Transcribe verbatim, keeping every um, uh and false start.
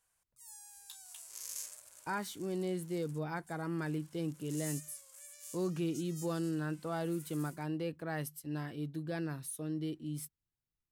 Ash Wednesday bụ akara mmalite nke Lent, oge ibu ọnụ na ntụgharị uche maka Ndị Kraịst na-eduga na Sọnde Ista.